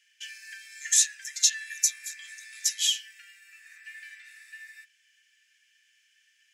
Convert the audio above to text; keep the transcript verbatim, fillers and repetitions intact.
Yükseldikçe etrafını aydınlatır.